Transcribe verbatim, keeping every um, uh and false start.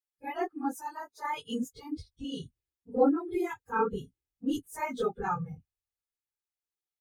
ᱠᱟᱲᱟᱠ ᱢᱟᱥᱟᱞᱟ ᱪᱟᱭ instant T ᱜᱚᱱᱚᱝ ᱨᱮᱭᱟᱜ ᱠᱟᱹᱣᱰᱤ ᱢᱤᱫᱥᱟᱭ ᱡᱚᱯᱲᱟᱣ ᱢᱮ।